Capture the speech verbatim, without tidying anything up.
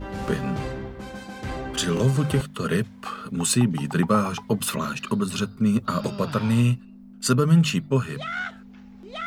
skupin. Při lovu těchto ryb musí být rybář obzvlášť obezřetný a opatrný, sebemenší pohyb